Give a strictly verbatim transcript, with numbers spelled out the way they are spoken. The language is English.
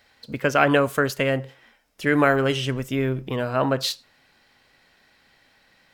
because I know firsthand through my relationship with you, you know, how much